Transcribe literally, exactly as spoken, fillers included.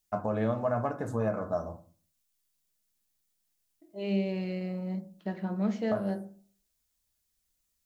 Napoleón Bonaparte fue derrotado. Eh, la famosa,